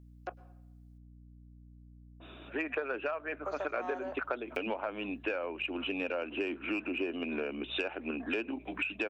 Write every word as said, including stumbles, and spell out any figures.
في ثلاثة شعبين في قصر العدالة الانتقالية. المحامي نتاعو شو الجنرال جاي في جوده، جاي من الساحل من بلاده وباش يدافع